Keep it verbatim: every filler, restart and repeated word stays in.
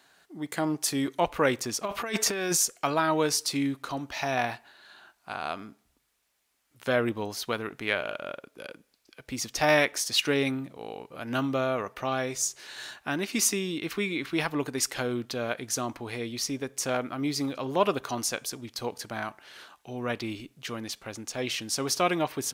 we come to operators. Operators allow us to compare um, variables, whether it be a, a piece of text, a string, or a number, or a price. And if you see, if we if we have a look at this code uh, example here, you see that um, I'm using a lot of the concepts that we've talked about already during this presentation. So we're starting off with